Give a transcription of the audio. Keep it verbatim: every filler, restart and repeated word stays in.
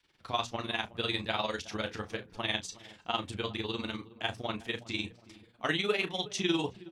cost one and a half billion dollars to retrofit plants um, to build the aluminum F one fifty. Are you able to